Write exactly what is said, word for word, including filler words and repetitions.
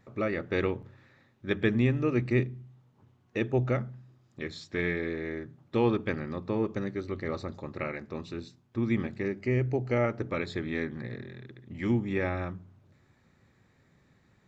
la playa, pero dependiendo de qué época, este, todo depende, ¿no? Todo depende de qué es lo que vas a encontrar. Entonces, tú dime, ¿qué, qué época te parece bien? Eh, ¿lluvia?